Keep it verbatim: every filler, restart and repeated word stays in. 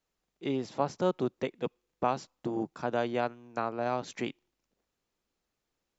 it is faster to take the bus to Kadayanallur Street